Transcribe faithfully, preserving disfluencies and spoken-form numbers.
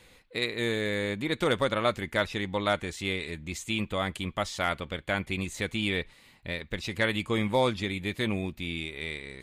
Eh, eh, direttore, poi tra l'altro il carcere di Bollate si è eh, distinto anche in passato per tante iniziative eh, per cercare di coinvolgere i detenuti, eh,